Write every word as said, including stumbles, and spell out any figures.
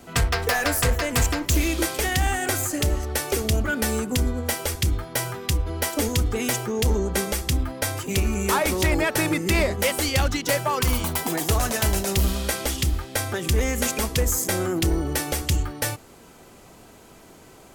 Quero ser feliz contigo, quero ser teu ombro amigo. Tu tens tudo que eu aí, J Neto M T, esse é o D J Paulinho. Mas olha nós, às vezes tropeçamos.